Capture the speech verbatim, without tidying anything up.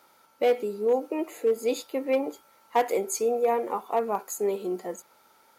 Wer die Jugend für sich gewinnt, hat in zehn Jahren auch Erwachsene hinter sich.